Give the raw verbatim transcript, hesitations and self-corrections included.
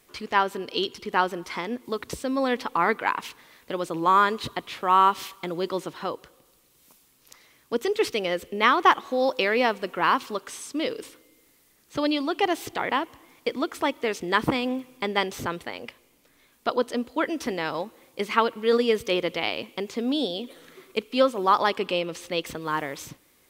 two thousand eight to two thousand ten looked similar to our graph. There was a launch, a trough, and wiggles of hope. What's interesting is now that whole area of the graph looks smooth. So when you look at a startup, it looks like there's nothing and then something. But what's important to know is how it really is day to day. And to me, it feels a lot like a game of snakes and ladders.